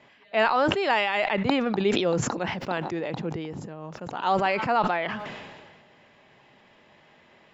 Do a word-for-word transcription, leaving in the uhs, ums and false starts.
And honestly like I I didn't even believe it was gonna happen until the actual day itself cause I was like kind of like